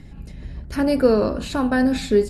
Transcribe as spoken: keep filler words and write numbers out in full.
他那个上班的时